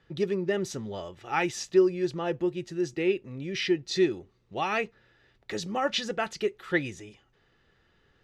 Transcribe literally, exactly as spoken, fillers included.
giving them some love. I still use MyBookie to this date, and you should too. Why? Because March is about to get crazy.